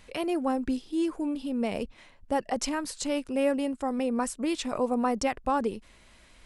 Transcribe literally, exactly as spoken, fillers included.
If anyone be he whom he may, that attempts to take Leoline from me must reach her over my dead body.